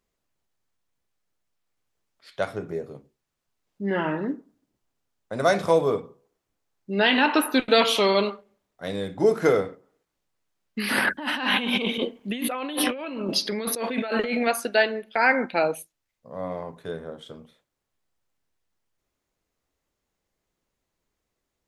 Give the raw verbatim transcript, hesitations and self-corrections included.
Stachelbeere. Nein. Eine Weintraube. Nein, hattest du doch schon. Eine Gurke. Nein, die ist auch nicht rund. Du musst auch überlegen, was zu deinen Fragen passt. Ah, okay, ja, stimmt.